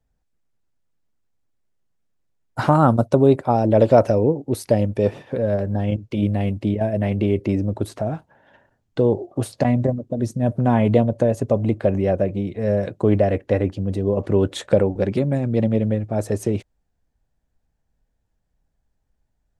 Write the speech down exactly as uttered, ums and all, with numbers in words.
हाँ मतलब वो एक आ, लड़का था वो उस टाइम पे नाइनटी नाइनटी या नाइनटी एटीज में कुछ था। तो उस टाइम पे मतलब इसने अपना आइडिया मतलब ऐसे पब्लिक कर दिया था कि अ, कोई डायरेक्टर है कि मुझे वो अप्रोच करो करके, मैं मेरे मेरे मेरे पास ऐसे